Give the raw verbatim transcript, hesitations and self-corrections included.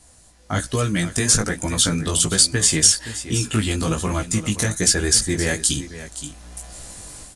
Actualmente se reconocen dos subespecies, incluyendo la forma típica que se describe aquí.